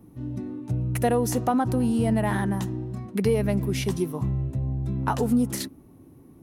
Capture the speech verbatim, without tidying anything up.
kterou si pamatují jen rána, kdy je venku šedivo a uvnitř